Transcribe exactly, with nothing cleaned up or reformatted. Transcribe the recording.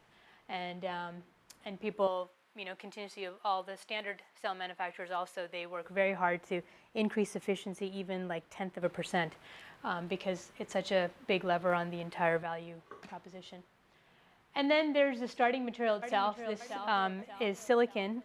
And, um, and people, you know, continuously, all the standard cell manufacturers also, they work very hard to increase efficiency even like tenth of a percent um, because it's such a big lever on the entire value proposition. And then there's the starting material itself. This um, is silicon.